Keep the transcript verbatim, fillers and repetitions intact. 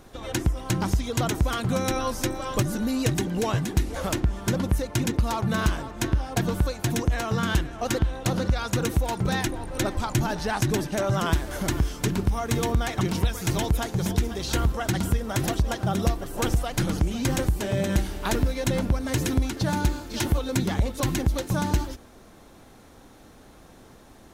I see a lot of fine girls, but to me you're the one. Huh. Let me take you to cloud nine, ever faithful airline. Other other guys better fall back like Papa Josco's hairline. Huh. We can party all night, your dress is all tight, your skin they shine bright like sin, I touch like I love at first sight. Cause me at a fair, I don't know your name, but nice to meet ya. You should follow me, I ain't talking Twitter.